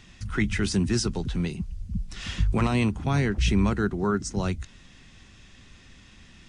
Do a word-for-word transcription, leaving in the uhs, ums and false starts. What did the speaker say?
creatures invisible to me. When I inquired, she muttered words like,